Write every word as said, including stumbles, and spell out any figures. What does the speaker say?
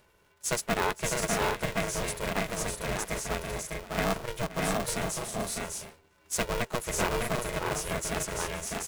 Se esperaba que se esperaba que el país estuviera presente en este peor millón de fósiles. Según le confirmaron los de las ciencias,